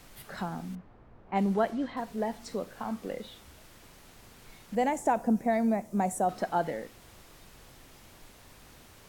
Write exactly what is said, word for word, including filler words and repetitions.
come and what you have left to accomplish. Then I stopped comparing my, myself to others.